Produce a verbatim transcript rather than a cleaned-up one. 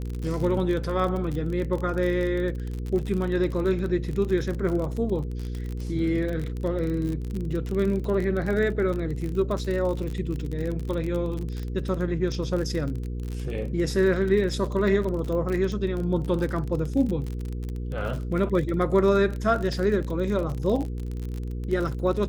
Yo me acuerdo cuando yo estaba, vamos, ya en mi época de último año de colegio, de instituto, yo siempre jugaba fútbol. Y el, el, yo estuve en un colegio en la G B, pero en el instituto pasé a otro instituto, que es un colegio de estos religiosos salesianos. Sí. Y ese, esos colegios, como todos los religiosos, tenían un montón de campos de fútbol. Ah. Bueno, pues yo me acuerdo de, de salir del colegio a las dos y a las cuatro